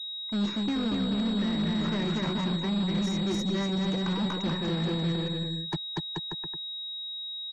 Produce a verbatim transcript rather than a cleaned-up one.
A hill near Craig on Venus is named after her.